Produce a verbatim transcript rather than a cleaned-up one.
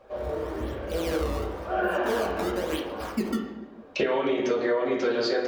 Qué bonito, qué bonito. Yo siento